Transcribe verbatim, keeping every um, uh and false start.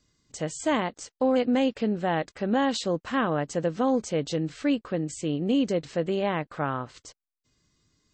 to set, or it may convert commercial power to the voltage and frequency needed for the aircraft.